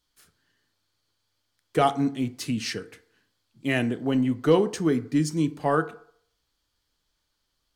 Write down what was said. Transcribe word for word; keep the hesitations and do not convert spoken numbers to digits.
gotten a t-shirt. And when you go to a Disney park,